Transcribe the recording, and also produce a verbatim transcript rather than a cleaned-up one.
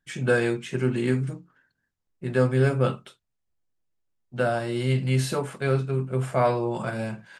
Daí eu tiro o livro e daí eu me levanto. Daí nisso eu, eu, eu eu falo. é,